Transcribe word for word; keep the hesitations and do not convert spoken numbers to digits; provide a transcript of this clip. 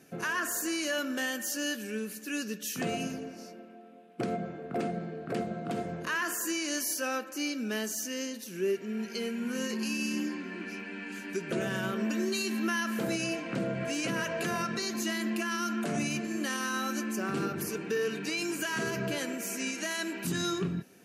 I see a mansard roof through the trees. I see a salty message written in the eaves. The ground beneath my feet, the hot garbage and concrete. Now the tops of buildings, I can see them too.